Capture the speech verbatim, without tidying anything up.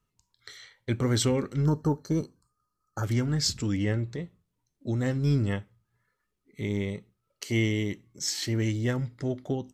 El profesor notó que había una estudiante, una niña, eh, que se veía un poco